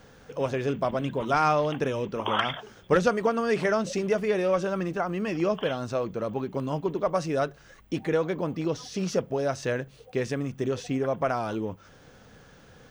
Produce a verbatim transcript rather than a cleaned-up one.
o hacerse el Papa Nicolau, entre otros, ¿verdad? Por eso a mí cuando me dijeron Cintia Figueiredo va a ser la ministra, a mí me dio esperanza, doctora, porque conozco tu capacidad y creo que contigo sí se puede hacer que ese ministerio sirva para algo.